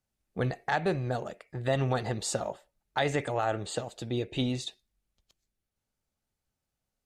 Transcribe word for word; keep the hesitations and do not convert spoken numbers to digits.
When Abimelech then went himself, Isaac allowed himself to be appeased.